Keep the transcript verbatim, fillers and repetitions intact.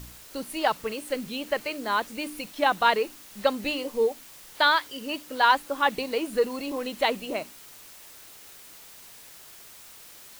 ਤੁਸੀਂ ਆਪਣੀ ਸੰਗੀਤ ਅਤੇ ਨਾਚ ਦੀ ਸਿੱਖਿਆ ਬਾਰੇ ਗੰਭੀਰ ਹੋ ਤਾਂ ਇਹ ਕਲਾਸ ਤੁਹਾਡੇ ਲਈ ਜ਼ਰੂਰੀ ਹੋਣੀ ਚਾਹੀਦੀ ਹੈ।